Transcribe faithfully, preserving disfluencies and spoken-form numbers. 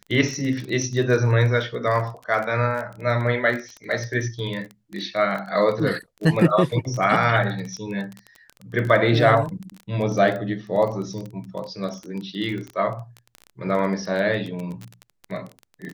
Esse, esse Dia das Mães, eu acho que eu vou dar uma focada na, na mãe mais, mais fresquinha. Deixar a outra, vou mandar uma mensagem, assim, né? Eu preparei já um, Aham. um mosaico de fotos, assim, com fotos nossas antigas e tal. Mandar uma mensagem, um, uma-